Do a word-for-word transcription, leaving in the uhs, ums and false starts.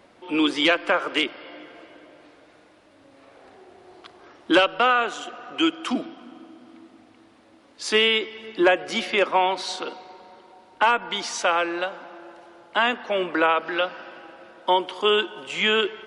nous y attarder. La base de tout, c'est la différence abyssale, incomblable entre Dieu